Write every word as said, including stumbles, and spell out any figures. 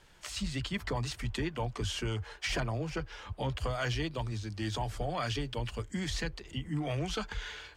Six équipes qui ont disputé donc ce challenge entre âgés donc des, des enfants âgés d'entre U sept et U onze.